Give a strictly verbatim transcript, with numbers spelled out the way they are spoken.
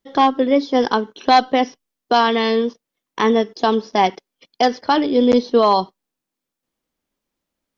The combination of trumpets, banners, and a drum set is quite unusual.